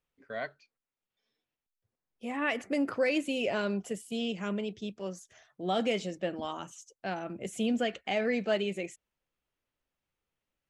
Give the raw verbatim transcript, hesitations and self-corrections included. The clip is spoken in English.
correct? Yeah, it's been crazy um, to see how many people's luggage has been lost. Um, it seems like everybody's